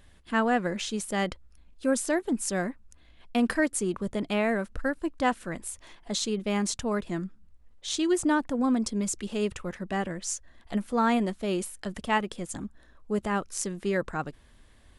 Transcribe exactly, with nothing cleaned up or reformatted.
However, she said, "Your servant, sir," and curtsied with an air of perfect deference as she advanced toward him. She was not the woman to misbehave toward her betters, and fly in the face of the catechism without severe provocation.